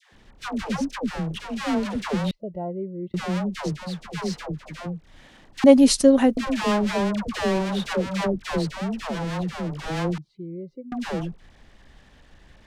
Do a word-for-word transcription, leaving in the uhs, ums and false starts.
The daily routine. Then you still had to go home to serious emotions.